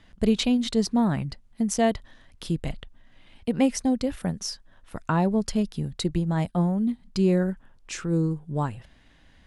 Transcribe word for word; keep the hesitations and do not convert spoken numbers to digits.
But he changed his mind and said, "Keep it. It makes no difference, for I will take you to be my own dear, true wife."